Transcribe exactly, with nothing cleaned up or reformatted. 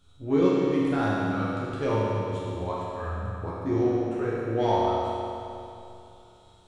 Will you be kind enough to tell me, Mister Washburn, what the old trick was?"